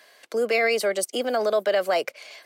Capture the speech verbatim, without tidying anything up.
blueberries or just even a little bit of like